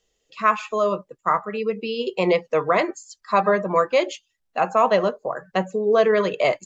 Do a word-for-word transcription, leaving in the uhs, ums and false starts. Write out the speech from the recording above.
cash flow of the property would be. And if the rents cover the mortgage, that's all they look for. That's literally it.